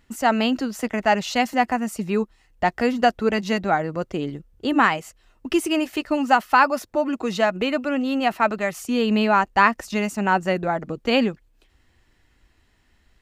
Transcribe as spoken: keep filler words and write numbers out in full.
pronunciamento do secretário-chefe da Casa Civil da candidatura de Eduardo Botelho. E mais, o que significam os afagos públicos de Abílio Brunini e a Fábio Garcia em meio a ataques direcionados a Eduardo Botelho?